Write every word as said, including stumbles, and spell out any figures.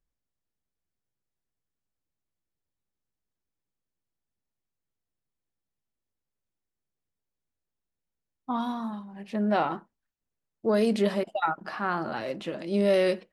啊，真的，我一直很想看来着，因为